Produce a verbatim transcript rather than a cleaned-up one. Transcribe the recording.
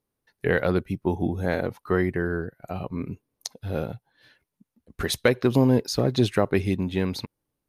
There are other people who have greater um, uh, perspectives on it. So I just drop a hidden gem